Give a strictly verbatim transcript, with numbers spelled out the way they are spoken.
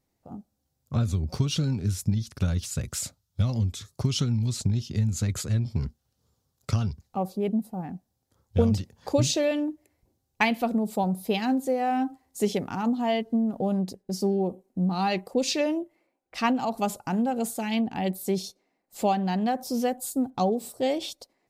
Also kuscheln ist nicht gleich Sex. Ja, und kuscheln muss nicht in Sex enden. Kann. Auf jeden Fall. Ja, und, und die, kuscheln einfach nur vorm Fernseher, sich im Arm halten und so mal kuscheln, kann auch was anderes sein, als sich voreinander zu setzen, aufrecht,